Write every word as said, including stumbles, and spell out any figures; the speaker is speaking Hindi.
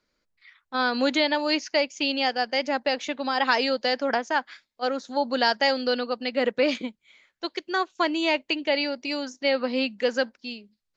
हाँ, मुझे है ना वो इसका एक सीन याद आता है जहाँ पे अक्षय कुमार हाई होता है थोड़ा सा, और उस वो बुलाता है उन दोनों को अपने घर पे। तो कितना फनी एक्टिंग करी होती है उसने, वही गजब की।